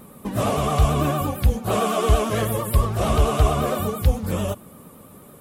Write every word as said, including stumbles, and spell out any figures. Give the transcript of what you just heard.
amefufuka, amefufuka.